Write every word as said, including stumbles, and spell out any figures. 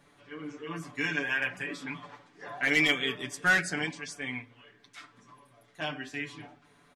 It was it was a good adaptation. I mean, it, it, it spurred some interesting conversation.